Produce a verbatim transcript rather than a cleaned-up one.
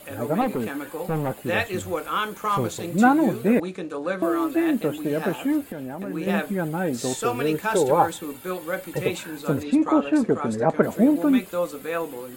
an organic chemical. That is what I'm promising to you, that we can deliver on that, and we have. And we have so many customers who have built reputations on these products across the country, and we'll make those available in